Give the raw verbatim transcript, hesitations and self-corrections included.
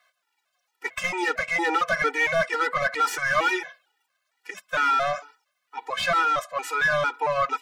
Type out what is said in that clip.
pequeña, pequeña nota que no tiene nada que ver con la clase de hoy, que está apoyada, sponsoreada por